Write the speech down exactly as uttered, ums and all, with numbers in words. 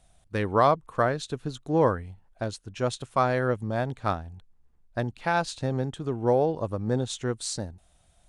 They rob Christ of his glory as the justifier of mankind and cast him into the role of a minister of sin.